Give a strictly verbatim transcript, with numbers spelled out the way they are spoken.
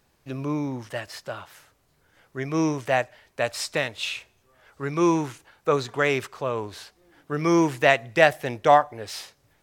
to move that stuff. Remove that, that stench. Remove those grave clothes. Remove that death and darkness